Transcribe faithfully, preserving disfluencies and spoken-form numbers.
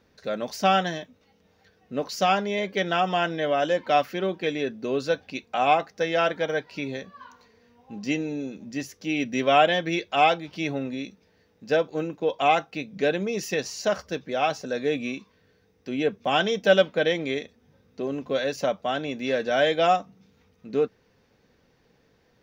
इसका नुकसान है। नुकसान ये कि ना मानने वाले काफिरों के लिए दोज़ख की आग तैयार कर रखी है, जिन जिसकी दीवारें भी आग की होंगी। जब उनको आग की गर्मी से सख्त प्यास लगेगी तो ये पानी तलब करेंगे, तो उनको ऐसा पानी दिया जाएगा जो